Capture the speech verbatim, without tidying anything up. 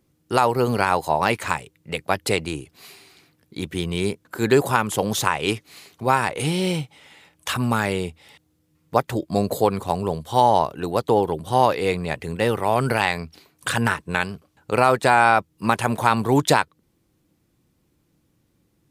เล่าเรื่องราวของไอ้ไข่เด็กวัดเจดีย์ อี พี นี้คือด้วยความสงสัยว่าเอ๊ะทำไมวัตถุมงคลของหลวงพ่อหรือว่าตัวหลวงพ่อเองเนี่ยถึงได้ร้อนแรงขนาดนั้นเราจะมาทำความรู้จัก